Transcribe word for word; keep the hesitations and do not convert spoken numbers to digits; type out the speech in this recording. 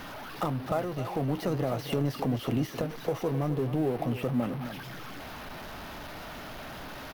Amparo dejó muchas grabaciones como solista o formando dúo con su hermano.